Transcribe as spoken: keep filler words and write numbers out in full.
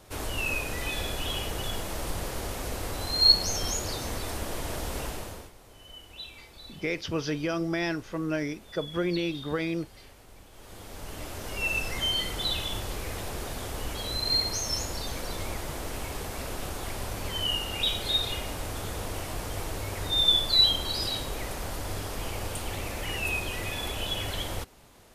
Gates was a young man from the Cabrini Green